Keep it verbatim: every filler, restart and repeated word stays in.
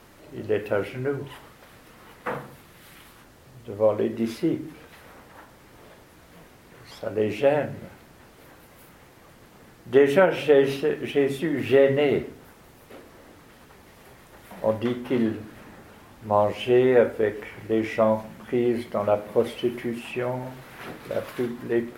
Il est à genoux devant les disciples. Ça les gêne. Déjà, Jésus gêné. On dit qu'il mangeait avec les gens pris dans la prostitution, la plus, les